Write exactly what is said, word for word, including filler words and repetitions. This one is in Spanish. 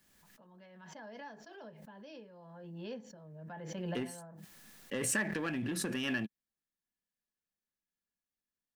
Como que demasiado, era solo espadeo y eso me parece gladiador. Es, exacto, bueno, incluso tenían